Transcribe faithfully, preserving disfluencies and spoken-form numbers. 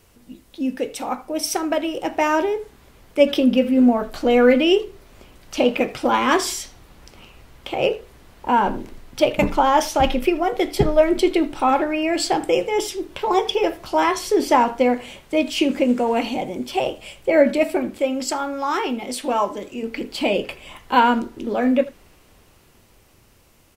you could talk with somebody about it. They can give you more clarity. Take a class, okay? Um, take a class, like if you wanted to learn to do pottery or something, there's plenty of classes out there that you can go ahead and take. There are different things online as well that you could take. Um, learn to